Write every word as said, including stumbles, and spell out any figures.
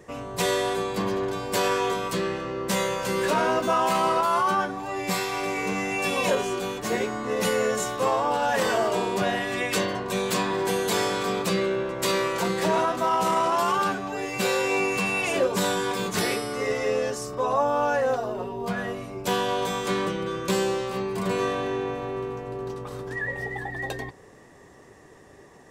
Come on, wheels, take this boy away. Come on, wheels, take this boy away.